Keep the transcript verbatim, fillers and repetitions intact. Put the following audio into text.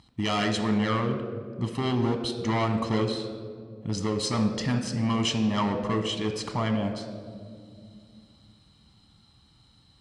The eyes were narrowed, the full lips drawn close, as though some tense emotion now approached its climax.